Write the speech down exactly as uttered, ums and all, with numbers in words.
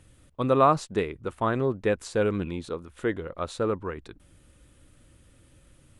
On the last day, the final death ceremonies of the figure are celebrated.